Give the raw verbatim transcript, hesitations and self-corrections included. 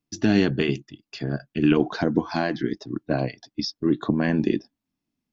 diabetic, a low-carbohydrate diet is recommended.